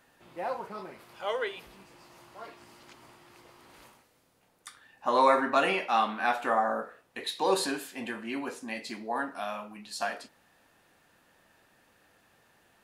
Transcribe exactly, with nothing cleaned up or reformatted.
Yeah, we're coming. Hurry. Hello, everybody. Um, after our explosive interview with Nancy Warren, uh, we decided to